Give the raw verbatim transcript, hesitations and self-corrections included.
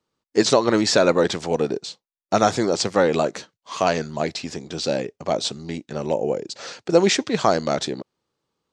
it's not going to be celebrated for what it is. And I think that's a very like high and mighty thing to say about some meat in a lot of ways. But then we should be high and mighty